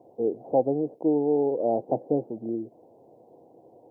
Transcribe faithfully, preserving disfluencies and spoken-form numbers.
for primary school uh success would be